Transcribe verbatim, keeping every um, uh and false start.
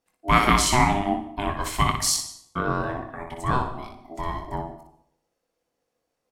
by sound and effects uh, development. The, the